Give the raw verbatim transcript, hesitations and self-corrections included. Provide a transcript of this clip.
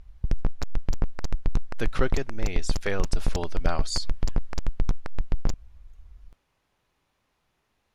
The crooked maze failed to fool the mouse.